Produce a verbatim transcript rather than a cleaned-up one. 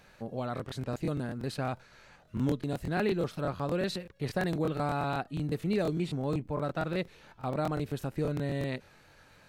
o a la representación de esa multinacional y los trabajadores que están en huelga indefinida. Hoy mismo, hoy por la tarde, habrá manifestación eh,